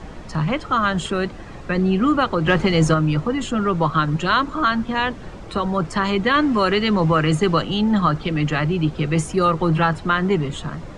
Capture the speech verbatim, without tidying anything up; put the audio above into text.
متحد خواهند شد و نیرو و قدرت نظامی خودشون رو با هم جمع خواهند کرد تا متحداً وارد مبارزه با این حاکم جدیدی که بسیار قدرتمنده بشن.